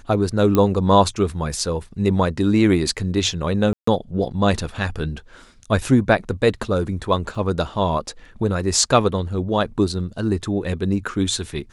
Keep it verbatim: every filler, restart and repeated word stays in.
I was no longer master of myself, and in my delirious condition I know not what might have happened. I threw back the bedclothing to uncover the heart, when I discovered on her white bosom a little ebony crucifix.